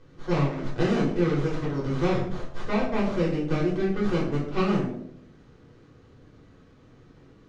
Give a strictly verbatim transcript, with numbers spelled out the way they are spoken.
From any irresistible desire, start by saving thirty-three percent with time.